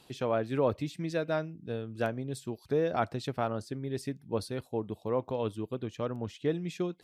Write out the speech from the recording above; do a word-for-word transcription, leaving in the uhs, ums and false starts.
کشاورزی رو آتیش می‌زدن، زمین سوخته، ارتش فرانسه میرسید واسه خورد و خوراک و آذوقه دچار مشکل میشد